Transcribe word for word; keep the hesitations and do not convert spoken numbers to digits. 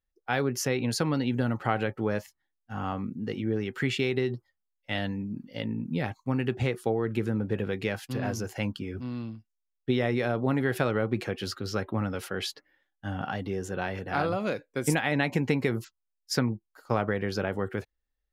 I would say, you know, someone that you've done a project with um, that you really appreciated and, and yeah, wanted to pay it forward, give them a bit of a gift mm. as a thank you. Mm. But yeah, uh, one of your fellow rugby coaches was like one of the first uh, ideas that I had had. I love it. That's... You know, and I can think of some collaborators that I've worked with